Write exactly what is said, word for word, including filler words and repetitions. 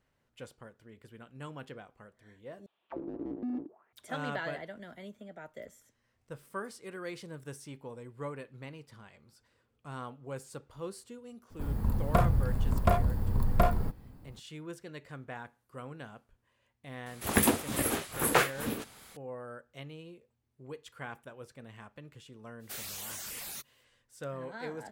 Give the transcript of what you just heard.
just part three because we don't know much about part three yet. Tell me about uh, it. I don't know anything about this. The first iteration of the sequel, they wrote it many times, um, was supposed to include Thora Birch's character. And she was going to come back grown up and she was going to be prepared for any witchcraft that was going to happen because she learned from the last one. So ah, it was